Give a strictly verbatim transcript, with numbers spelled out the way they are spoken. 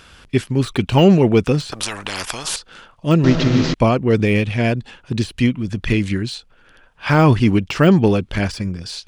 If Mousqueton were with us, observed Athos, on reaching the spot where they had had a dispute with the paviers, how he would tremble at passing this,